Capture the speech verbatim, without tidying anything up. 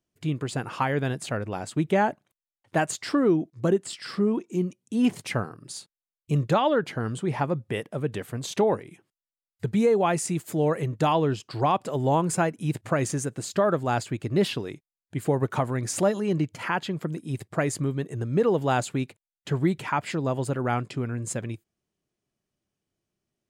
fifteen percent higher than it started last week at. That's true, but it's true in E T H terms. In dollar terms, we have a bit of a different story. The B A Y C floor in dollars dropped alongside E T H prices at the start of last week initially, before recovering slightly and detaching from the E T H price movement in the middle of last week to recapture levels at around two hundred seventy.